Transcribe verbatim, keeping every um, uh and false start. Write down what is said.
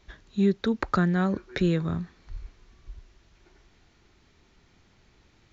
ютуб канал пева